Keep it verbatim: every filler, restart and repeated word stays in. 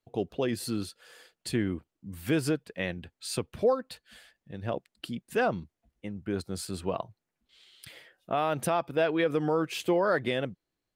local places to visit and support and help keep them in business as well. On top of that, we have the merch store. Again,